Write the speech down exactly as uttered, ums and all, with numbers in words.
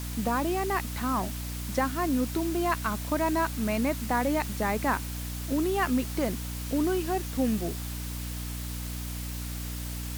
ᱫᱟᱲᱮᱭᱟᱱᱟᱜ ᱴᱷᱟᱣ ᱡᱟᱦᱟᱸ ᱧᱩᱛᱩᱢ ᱨᱮᱭᱟᱜ ᱟᱠᱷᱚᱨ ᱟᱱᱟᱜ ᱢᱮᱱᱮᱫ ᱫᱟᱲᱮᱭᱟᱜ ᱡᱟᱭᱜᱟ, ᱩᱱᱤᱭᱟᱜ ᱢᱤᱫᱴᱟᱝ ᱩᱱᱩᱭᱦᱟᱹᱨ ᱛᱷᱩᱢᱵᱩ ᱾